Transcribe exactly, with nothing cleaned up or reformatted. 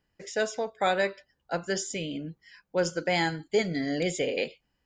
The most successful product of the scene was the band Thin Lizzy.